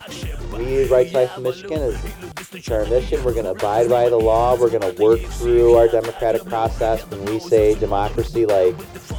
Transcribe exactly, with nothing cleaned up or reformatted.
We, Rights Life in Michigan, is it's our mission. We're going to abide by the law. We're going to work through our democratic process. When we say democracy, like